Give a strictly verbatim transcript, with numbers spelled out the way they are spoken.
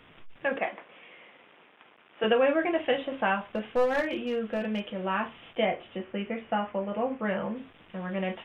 Okay. So the way we're going to finish this off, before you go to make your last stitch, just leave yourself a little room, and we're going to